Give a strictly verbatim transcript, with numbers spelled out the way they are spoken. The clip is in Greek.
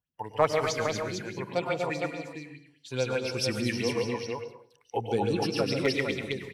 Πρωτάθλημα στην Ελλάδα, ο Μπελούτσι τα λίγα